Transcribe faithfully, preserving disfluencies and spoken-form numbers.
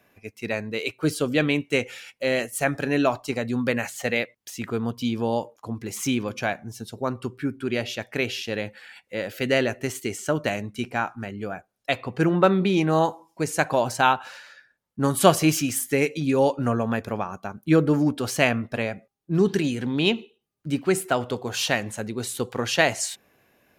che ti rende, e questo ovviamente eh, sempre nell'ottica di un benessere psicoemotivo complessivo, cioè nel senso quanto più tu riesci a crescere eh, fedele a te stessa, autentica, meglio è. Ecco, per un bambino questa cosa non so se esiste, io non l'ho mai provata. Io ho dovuto sempre nutrirmi di questa autocoscienza, di questo processo